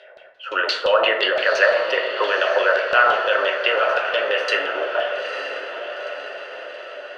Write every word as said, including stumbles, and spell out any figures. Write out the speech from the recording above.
Sulle soglie delle casette dove la povertà mi permetteva di prendersi il lume.